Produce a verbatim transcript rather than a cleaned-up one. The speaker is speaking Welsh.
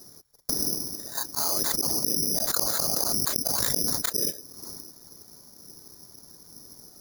A oes ma hwnny'n atgoffa plant i bach yn natur.